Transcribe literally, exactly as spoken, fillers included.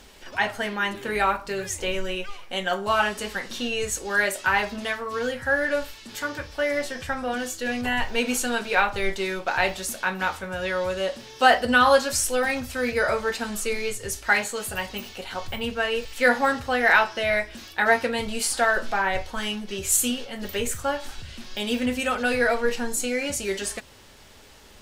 I play mine three octaves daily in a lot of different keys, whereas I've never really heard of trumpet players or trombonists doing that. Maybe some of you out there do, but I just, I'm not familiar with it. But the knowledge of slurring through your overtone series is priceless, and I think it could help anybody. If you're a horn player out there, I recommend you start by playing the C in the bass clef, and even if you don't know your overtone series, you're just gonna